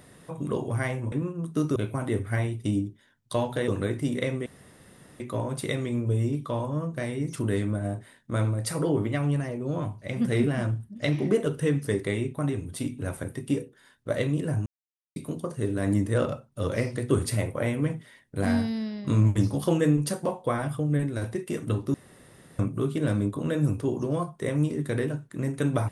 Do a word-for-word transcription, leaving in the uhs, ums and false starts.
cũng độ hay, một cái tư tưởng, cái quan điểm hay, thì có cái tưởng đấy thì em mới có chị em mình mới có cái chủ đề mà mà mà trao đổi với nhau như này đúng không? Em thấy là em cũng biết được thêm về cái quan điểm của chị là phải tiết kiệm, và em nghĩ là chị cũng có thể là nhìn thấy ở ở em, cái tuổi trẻ của em ấy, là Ừm, ừm, mình cũng không nên chắt bóc quá, không nên là tiết kiệm đầu tư, đôi khi là mình cũng nên hưởng thụ đúng không? Thì em nghĩ cái đấy là nên cân bằng.